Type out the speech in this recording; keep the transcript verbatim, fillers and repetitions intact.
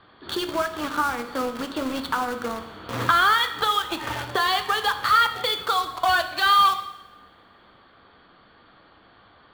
Keep working hard so we can reach our goal. I'm so excited for the obstacle course, y'all!